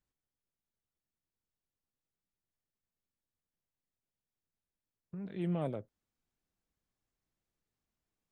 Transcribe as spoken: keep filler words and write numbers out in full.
Hı, İmalat.